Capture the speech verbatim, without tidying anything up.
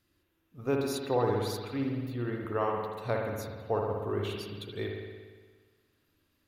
The destroyer screened during ground attack and support operations into April.